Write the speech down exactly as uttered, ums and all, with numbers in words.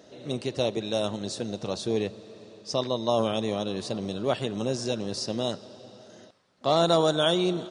من كتاب الله ومن سنة رسوله صلى الله عليه وعلى اله وسلم من الوحي المنزل من السماء. قال: والعين